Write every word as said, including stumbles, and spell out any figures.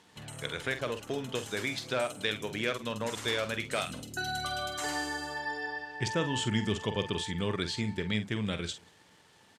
que refleja los puntos de vista del gobierno norteamericano. Estados Unidos copatrocinó recientemente una resolución